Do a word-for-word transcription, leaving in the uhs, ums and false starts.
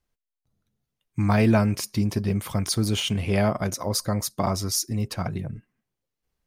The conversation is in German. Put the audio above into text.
Mailand diente dem französischen Heer als Ausgangsbasis in Italien.